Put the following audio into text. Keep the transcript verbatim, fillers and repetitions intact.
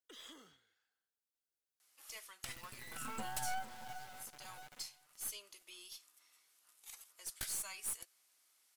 different than working with feet. Don't seem to be as precise